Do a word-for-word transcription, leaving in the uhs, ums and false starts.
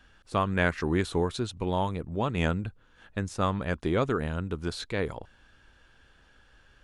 Some natural resources belong at one end and some at the other end of this scale.